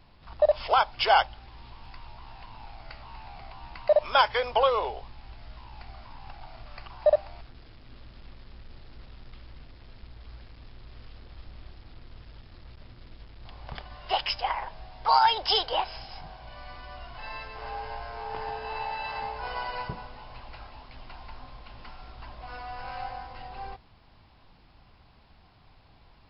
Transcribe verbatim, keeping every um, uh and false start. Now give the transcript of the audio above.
Flapjack. Mac and Blue. Dexter. Boy genius.